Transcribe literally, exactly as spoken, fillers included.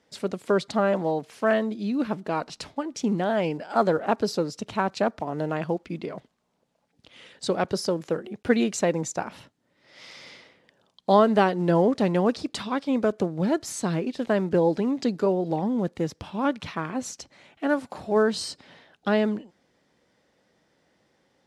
for the first time, well, friend, you have got twenty-nine other episodes to catch up on, and I hope you do. So episode thirty, pretty exciting stuff. On that note, I know I keep talking about the website that I'm building to go along with this podcast, and of course, I am